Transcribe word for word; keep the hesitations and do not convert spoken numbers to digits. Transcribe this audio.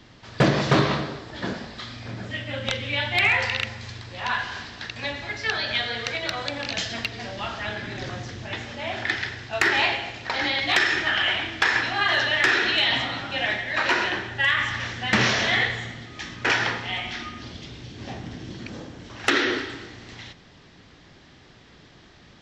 Does it feel good to be out there? Yeah. And unfortunately, Emily, we're going to only have enough time to kind of walk around the room once or twice today. Okay? And then next time, you'll have a better idea so we can get our grooving done fast. Does that make sense? Okay.